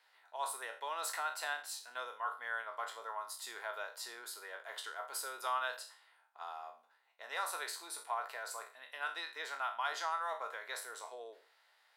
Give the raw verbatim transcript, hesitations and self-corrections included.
Also, they have bonus content. I know that Mark Maron and a bunch of other ones too have that too, so they have extra episodes on it. Um, and they also have exclusive podcasts, like, and, and these are not my genre, but I guess there's a whole